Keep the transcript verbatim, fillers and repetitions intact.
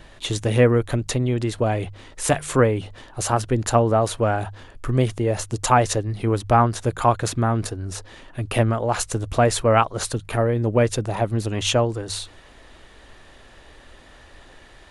As the hero continued his way, set free, as has been told elsewhere, Prometheus, the Titan, who was bound to the Caucasus Mountains, and came at last to the place where Atlas stood carrying the weight of the heavens on his shoulders.